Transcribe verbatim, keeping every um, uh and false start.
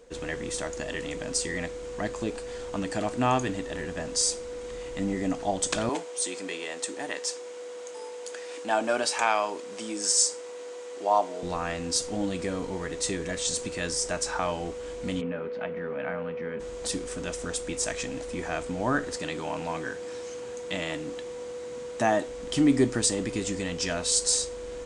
whenever you start the editing event. So you're going to right click on the cutoff knob and hit edit events. And you're going to Alt O so you can begin to edit. Now notice how these wobble lines only go over to two. That's just because that's how many notes I drew in. I only drew it two for the first beat section. If you have more, it's going to go on longer. And that can be good per se because you can adjust